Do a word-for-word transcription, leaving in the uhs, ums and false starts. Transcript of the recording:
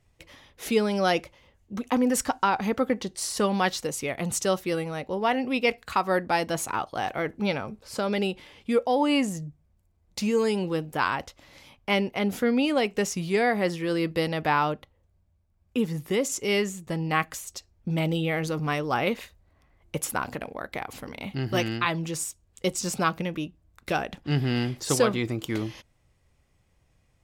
feeling like, I mean, this uh, Hypocrite did so much this year and still feeling like, well, why didn't we get covered by this outlet? Or, you know, so many, you're always dealing with that. And and for me, like, this year has really been about, if this is the next many years of my life, it's not going to work out for me. Mm-hmm. Like, I'm just, it's just not going to be good. Mm-hmm. So, so what do you think you...